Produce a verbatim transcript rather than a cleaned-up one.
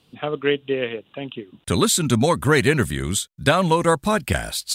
Have a great day ahead. Thank you. To listen to more great interviews, download our podcasts